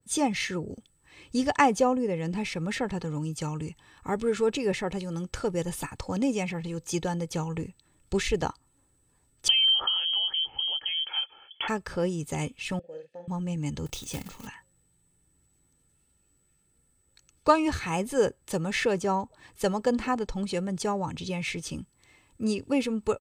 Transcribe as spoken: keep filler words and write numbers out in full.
见事物。一个爱焦虑的人，他什么事儿他都容易焦虑，而不是说这个事儿他就能特别的洒脱，那件事儿他就极端的焦虑。不是的，他可以在生活的方方面面都体现出来。关于孩子怎么社交，怎么跟他的同学们交往这件事情，你为什么不